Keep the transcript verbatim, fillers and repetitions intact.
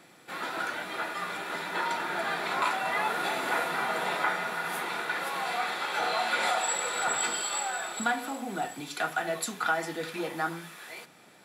Man verhungert nicht auf einer Zugreise durch Vietnam.